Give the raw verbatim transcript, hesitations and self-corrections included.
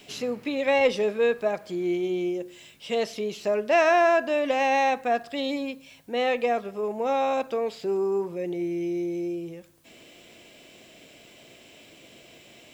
Soupirais, je veux partir, je suis soldat de la patrie, mais garde pour moi ton souvenir.